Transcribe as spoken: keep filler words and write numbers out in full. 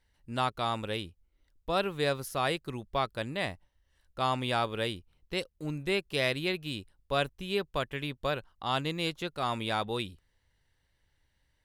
नाकाम रेही, पर व्यावसायिक रूपा कन्नै कामयाब रेही ते उं'दे करियर गी परतियै पटड़ी पर आह्‌नने च कामयाब होई।